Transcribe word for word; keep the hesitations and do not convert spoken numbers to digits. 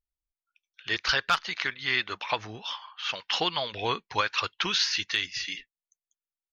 Les traits particuliers de bravoure sont trop nombreux pour être tous cités ici.